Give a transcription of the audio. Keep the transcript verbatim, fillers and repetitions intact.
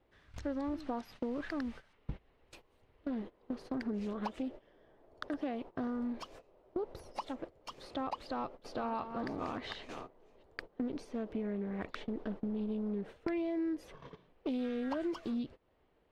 for as long as possible. What's wrong? Oh, my son's not happy. Okay, um, whoops, stop it. Stop, stop, stop. Oh my gosh. I meant to set up your interaction of meeting new friends and go ahead and eat.